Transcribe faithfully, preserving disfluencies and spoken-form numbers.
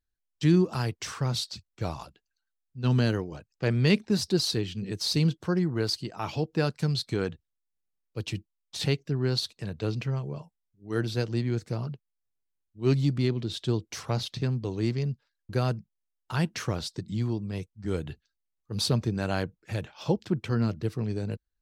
Do I trust God no matter what? If I make this decision, it seems pretty risky. I hope the outcome's good, but you take the risk and it doesn't turn out well. Where does that leave you with God? Will you be able to still trust him, believing, God, I trust that you will make good from something that I had hoped would turn out differently than it